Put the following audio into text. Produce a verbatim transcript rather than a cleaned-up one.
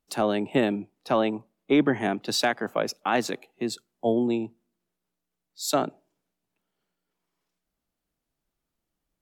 telling him, telling Abraham to sacrifice Isaac, his only son.